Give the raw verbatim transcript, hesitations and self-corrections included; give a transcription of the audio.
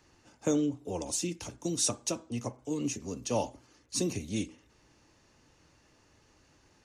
向俄羅斯提供實質以及安全援助。星期二